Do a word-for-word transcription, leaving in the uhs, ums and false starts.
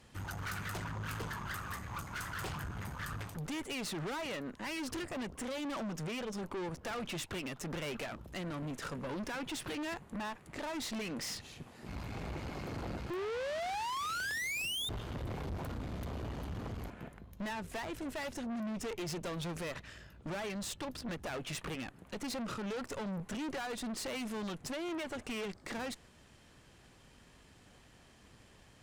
Dit is Ryan. Hij is druk aan het trainen om het wereldrecord touwtjespringen te breken. En dan niet gewoon touwtjespringen, maar kruislinks. Na vijfenvijftig minuten is het dan zover. Ryan stopt met touwtjespringen. Het is hem gelukt om drieduizend zevenhonderdtweeëndertig keer kruis...